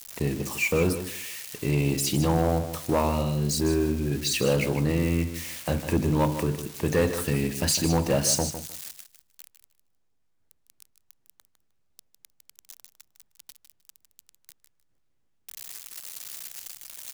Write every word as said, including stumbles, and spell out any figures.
d'autres choses. Et sinon, trois œufs sur la journée, un peu de noix peut-être, et facilement t'es à cent.